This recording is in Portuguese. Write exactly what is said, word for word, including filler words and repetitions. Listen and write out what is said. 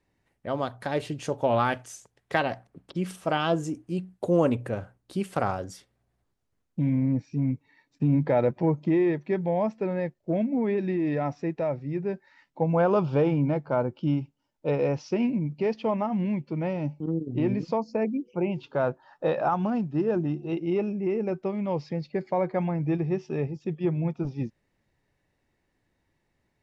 É uma caixa de chocolates. Cara, que frase icônica. Que frase. Sim, sim, sim, cara, porque, porque mostra, né, como ele aceita a vida, como ela vem, né, cara, que é, é, sem questionar muito, né, ele Uhum. só segue em frente, cara. É, a mãe dele, e- ele, ele é tão inocente que ele fala que a mãe dele rece- recebia muitas visitas.